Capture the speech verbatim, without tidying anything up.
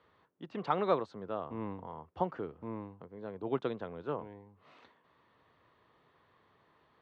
이 팀 장르가 그렇습니다. 음. 어, 펑크. 음. 굉장히 노골적인 장르죠. 네.